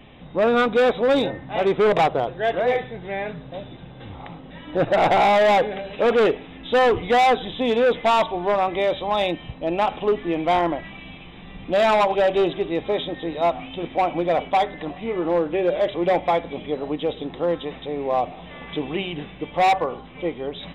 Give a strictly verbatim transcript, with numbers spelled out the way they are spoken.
running on gasoline. Hey, how do you feel about that? Congratulations, man. Thank you. All right. Okay. So, you guys, you see, it is possible to run on gasoline and not pollute the environment. Now, what we got to do is get the efficiency up to the point we got to fight the computer in order to do that. Actually, we don't fight the computer. We just encourage it to uh, to read the proper figures.